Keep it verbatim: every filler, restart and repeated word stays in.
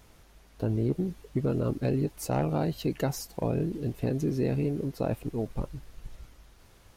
Daneben übernahm Elliott zahlreiche Gastrollen in Fernsehserien und Seifenopern.